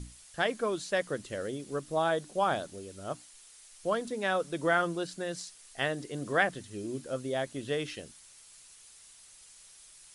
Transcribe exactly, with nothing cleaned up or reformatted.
Tycho's secretary replied quietly enough, pointing out the groundlessness and ingratitude of the accusation.